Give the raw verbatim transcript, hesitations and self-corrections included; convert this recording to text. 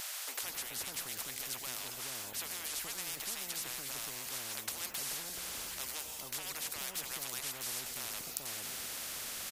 and countries, and countries as well. So he was just really interesting to say a glimpse of what Paul describes in Revelation chapter five.